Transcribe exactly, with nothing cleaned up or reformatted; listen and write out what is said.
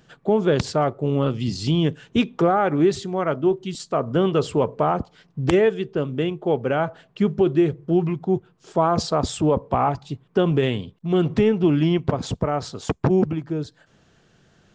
conversar com uma vizinha e, claro, esse morador que está dando a sua parte deve também cobrar que o poder público faça a sua parte também, mantendo limpo as praças públicas,